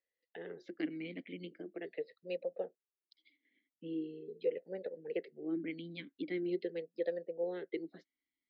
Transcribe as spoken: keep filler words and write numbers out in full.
a sacarme de la clínica para quedarse con mi papá. Y yo le comento, como, marica, tengo hambre, niña, y también yo también, yo también tengo, tengo,